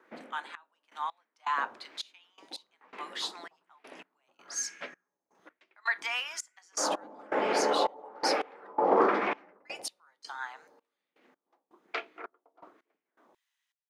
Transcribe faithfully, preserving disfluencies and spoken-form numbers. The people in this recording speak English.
on how we can all adapt and change in emotionally healthy ways. From her days as a struggling musician who was on the streets for a time,